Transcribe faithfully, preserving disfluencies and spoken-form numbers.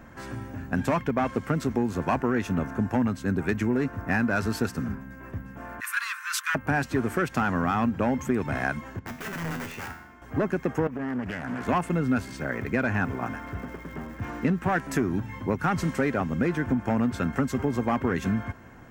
and talked about the principles of operation of components individually and as a system. If any of this got past you the first time around, don't feel bad. Look at the program again as often as necessary to get a handle on it. In part two, we'll concentrate on the major components and principles of operation